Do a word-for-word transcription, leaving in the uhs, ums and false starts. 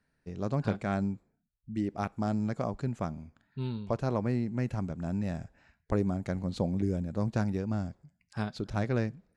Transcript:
เราต้องจัดการบีบอัดมันแล้วก็เอาขึ้นฝั่งเพราะถ้าเราไม่ไม่ทำแบบนั้นเนี่ยปริมาณการขนส่งเรือเนี่ยต้องจ้างเยอะมากสุดท้ายก็เลย